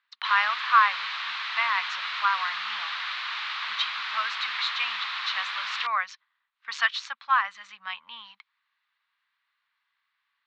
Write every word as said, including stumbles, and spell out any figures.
piled high with heaped bags of flour and meal, which he proposed to exchange at the Cheslow stores for such supplies as he might need.